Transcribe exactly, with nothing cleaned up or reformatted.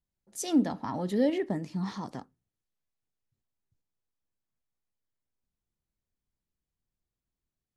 近的话，我觉得日本挺好的。